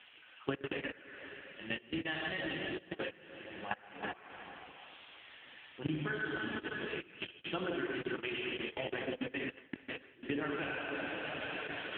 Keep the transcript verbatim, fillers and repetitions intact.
When he first learned this, some of your information already been in our